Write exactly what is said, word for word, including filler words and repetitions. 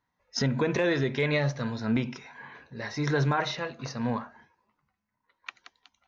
Se encuentra desde Kenia hasta Mozambique, las Islas Marshall y Samoa.